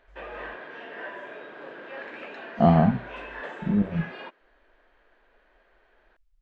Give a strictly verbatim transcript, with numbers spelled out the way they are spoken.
Ajá. Mm.